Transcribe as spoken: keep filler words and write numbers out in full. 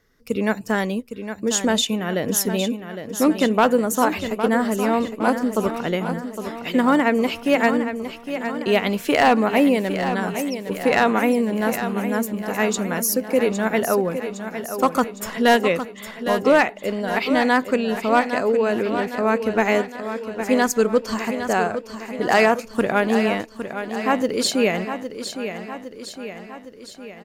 نوع تاني مش ماشيين على انسولين، ممكن بعض النصائح اللي حكيناها اليوم ما تنطبق عليهم. احنا هون عم نحكي عن يعني فئة معينة من الناس، وفئة معينة من الناس من الناس متعايشة مع السكري النوع الأول فقط لا غير. موضوع إنه إحنا ناكل الفواكه أول ولا الفواكه بعد، وفي ناس بربطها حتى بالآيات القرآنية، هذا الإشي يعني